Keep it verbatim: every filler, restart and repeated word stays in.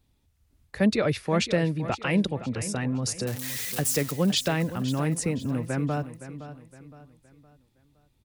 Könnt ihr euch vorstellen, wie beeindruckend es sein musste, als der Grundstein am neunzehnten November